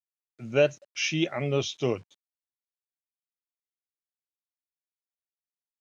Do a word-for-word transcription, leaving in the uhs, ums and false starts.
that she understood.